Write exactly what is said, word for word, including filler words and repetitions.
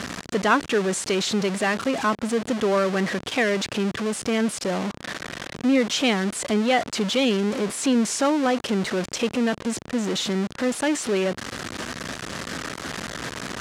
The doctor was stationed exactly opposite the door when her carriage came to a standstill. Mere chance, and yet to Jane it seemed so like him to have taken up his position precisely at